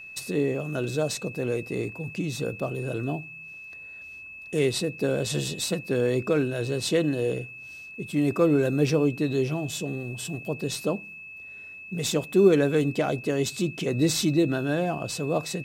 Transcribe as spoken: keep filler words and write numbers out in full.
C'était en Alsace quand elle a été conquise par les Allemands. Et cette, cette école alsacienne est une école où la majorité des gens sont, sont protestants. Mais surtout, elle avait une caractéristique qui a décidé ma mère, à savoir que